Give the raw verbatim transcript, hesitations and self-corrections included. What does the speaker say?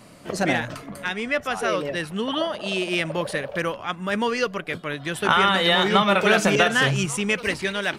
Mira, a mí me ha pasado desnudo y, y en boxer, pero me he movido porque pues, yo estoy pierna, ah, ya. no me refiero a sentarse. Y sí me presiono la,